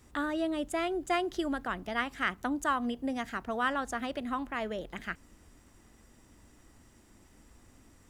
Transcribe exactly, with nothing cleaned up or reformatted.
เอ่อยังไงแจ้งแจ้งคิวมาก่อนก็ได้ค่ะต้องจองนิดนึงอะค่ะเพราะว่าเราจะให้เป็นห้อง ไพรเวท อะค่ะ